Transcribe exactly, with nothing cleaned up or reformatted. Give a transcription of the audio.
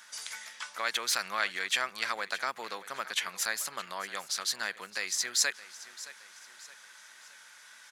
各位早晨，我係余瑞章，以下為大家報道今日嘅詳細新聞內容。首先係本地消息。